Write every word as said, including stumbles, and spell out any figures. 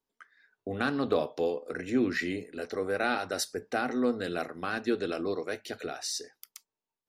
Un anno dopo, Ryuji la troverà ad aspettarlo nell'armadio della loro vecchia classe.